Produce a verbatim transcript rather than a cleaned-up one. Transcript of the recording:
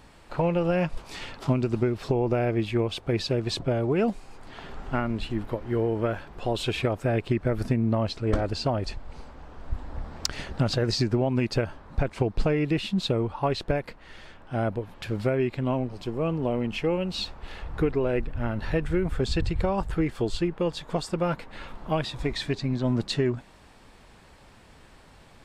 corner there. Under the boot floor there is your space saver spare wheel, and you've got your uh, polster shelf there to keep everything nicely out of sight. Now, so this is the one litre petrol play edition, so high spec, uh, but very economical to run, low insurance, good leg and headroom for a city car, three full seat belts across the back, Isofix fittings on the two